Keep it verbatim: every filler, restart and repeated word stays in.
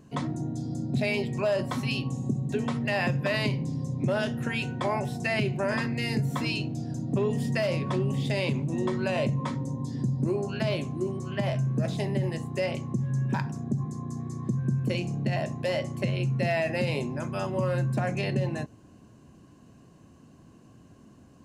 Change blood seep through that vein. Mud Creek won't stay, run and see. Who stay, who shame, who lay. Roulette, roulette, rushing in this day. Ha. Take that bet, take that aim. Number one target in the